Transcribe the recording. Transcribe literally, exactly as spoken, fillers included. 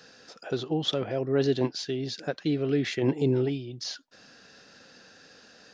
has also held residencies at Evolution in Leeds.